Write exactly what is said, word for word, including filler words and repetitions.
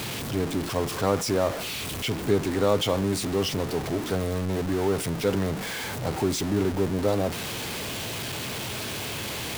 prijeti kvalifikacija, čak pet igrača, nisu došli na to okupljanje, nije bio U E F-in termin, a koji su bili godinu dana